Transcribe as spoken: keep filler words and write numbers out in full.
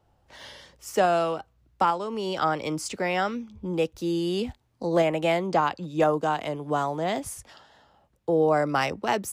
So follow me on Instagram, nikki lanigan dot yoga and wellness, or my website,